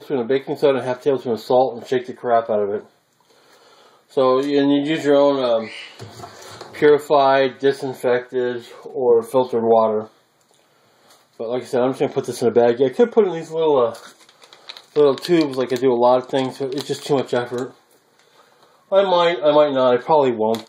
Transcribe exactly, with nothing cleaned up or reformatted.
tablespoon of baking soda and half a tablespoon of salt and shake the crap out of it. So and you use your own um, purified, disinfected, or filtered water. But like I said, I'm just gonna put this in a bag. Yeah, I could put it in these little uh, little tubes, like I do a lot of things. But it's just too much effort. I might, I might not. I probably won't.